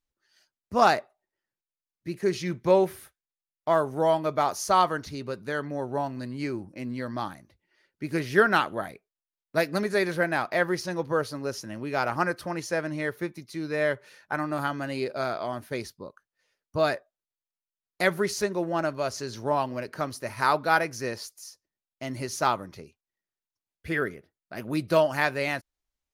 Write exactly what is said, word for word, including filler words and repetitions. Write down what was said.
But because you both are wrong about sovereignty, but they're more wrong than you in your mind because you're not right. Like, let me tell you this right now. Every single person listening, we got one hundred twenty-seven here, fifty-two there. I don't know how many uh, on Facebook, but every single one of us is wrong when it comes to how God exists and his sovereignty, period. Like, we don't have the answer.